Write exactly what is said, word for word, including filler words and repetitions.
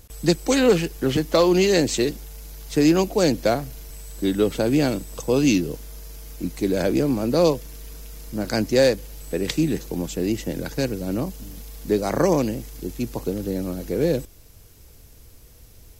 Después los, los estadounidenses se dieron cuenta que los habían jodido y que les habían mandado una cantidad de perejiles, como se dice en la jerga, ¿no? De garrones, de tipos que no tenían nada que ver.